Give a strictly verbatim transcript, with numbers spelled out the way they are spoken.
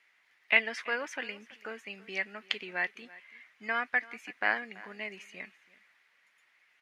En los Juegos Olímpicos de Invierno Kiribati no ha participado en ninguna edición.